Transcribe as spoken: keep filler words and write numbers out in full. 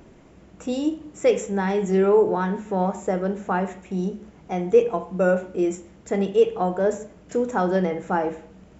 T six nine zero one four seven five P and date of birth is twenty eight August two thousand and five